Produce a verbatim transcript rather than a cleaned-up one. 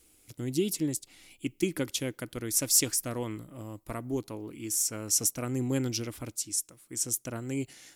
деятельность, и ты, как человек, который со всех сторон э, поработал, и со, со стороны менеджеров артистов, и со стороны